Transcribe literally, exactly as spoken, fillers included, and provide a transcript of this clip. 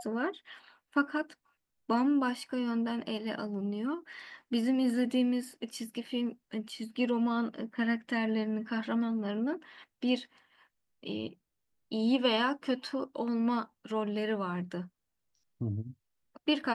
hattı var. Fakat bambaşka yönden ele alınıyor. Bizim izlediğimiz çizgi film, çizgi roman karakterlerinin, kahramanlarının bir e, iyi veya kötü olma rolleri vardı. Hı hı. Birkaç